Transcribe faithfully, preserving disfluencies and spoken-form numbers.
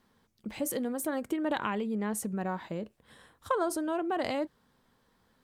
بحس إنه مثلا كتير مرق علي ناس بمراحل، خلص إنه مرقت